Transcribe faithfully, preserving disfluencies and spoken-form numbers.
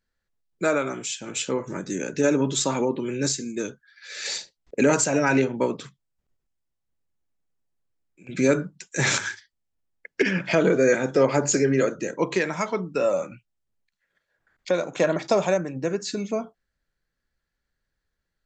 لا لا لا، مش مش هروح مع دي دي اللي برضه صح، برضه من الناس اللي اللي الواحد زعلان عليهم برضه. بجد. حلو ده، حتى لو حادثه جميله قدام. اوكي انا هاخد فعلا. اوكي انا محتار حاليا من دافيد سيلفا